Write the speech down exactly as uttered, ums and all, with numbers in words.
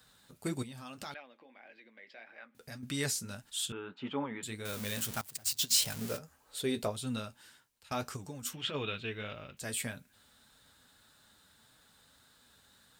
硅谷银行大量的购买的这个美债和 M B S 呢，是集中于这个美联储大幅加息之前的，所以导致呢，它可供出售的这个债券